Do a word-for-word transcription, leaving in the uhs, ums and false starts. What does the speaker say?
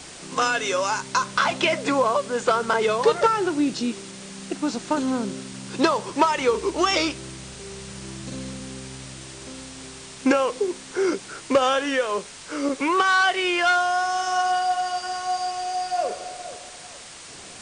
Mario, I, I, I can't do all this on my own. Goodbye, Luigi. It was a fun run. No, Mario, wait! No, Mario! Mario!